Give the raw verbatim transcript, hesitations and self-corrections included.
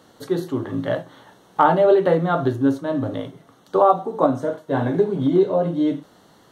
के स्टूडेंट है, आने वाले टाइम में आप बिजनेसमैन बनेंगे, तो आपको कॉन्सेप्ट ध्यान रखें। देखो ये और ये